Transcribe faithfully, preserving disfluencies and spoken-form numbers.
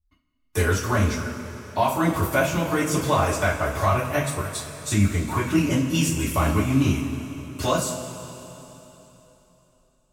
There's Grainger, offering professional-grade supplies backed by product experts so you can quickly and easily find what you need. Plus,